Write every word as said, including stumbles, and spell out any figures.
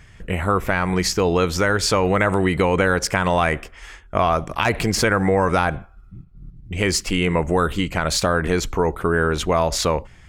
her family still lives there. So whenever we go there, it's kind of like, uh, I consider more of that his team of where he kind of started his pro career as well. So